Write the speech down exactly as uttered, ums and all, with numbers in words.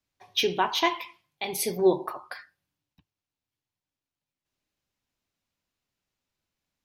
Chubachak and Sevuokok.